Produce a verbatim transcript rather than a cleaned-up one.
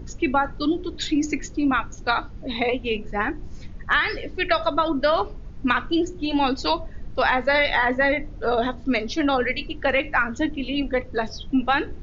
इसकी बात करूँ तो थ्री सिक्सटी मार्क्स का है ये exam. And if we talk about the marking scheme also, तो as I as I have mentioned already कि करेक्ट आंसर के लिए यू गेट प्लस वन